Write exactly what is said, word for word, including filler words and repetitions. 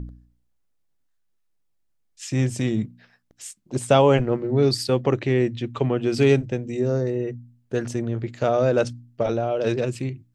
Sí, sí, es- está bueno, a mí me gustó porque yo, como yo soy entendido de, del significado de las palabras y así.